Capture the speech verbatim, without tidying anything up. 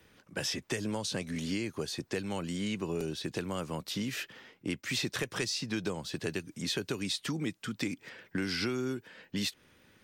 bah c'est tellement singulier, quoi. C'est tellement libre, c'est tellement inventif, et puis c'est très précis dedans. C'est-à-dire, il s'autorise tout, mais tout est le jeu, l'histoire.